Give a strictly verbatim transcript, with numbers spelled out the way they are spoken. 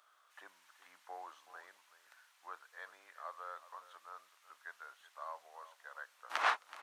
Tim Tebow's name with any other consonant to get a Star Wars character.